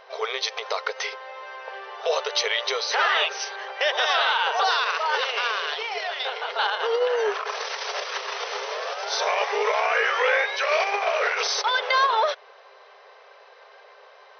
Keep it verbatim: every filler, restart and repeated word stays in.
खोलने जितनी ताकत थी। बहुत अच्छे rangers. Samurai rangers. Oh no!